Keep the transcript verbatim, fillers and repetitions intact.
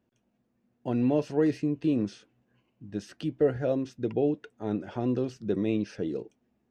On most racing teams, the skipper helms the boat and handles the mainsail.